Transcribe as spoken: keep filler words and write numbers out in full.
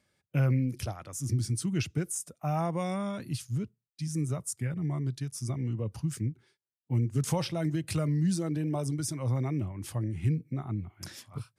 Ähm, klar, das ist ein bisschen zugespitzt, aber ich würde diesen Satz gerne mal mit dir zusammen überprüfen und würde vorschlagen, wir klamüsern den mal so ein bisschen auseinander und fangen hinten an einfach.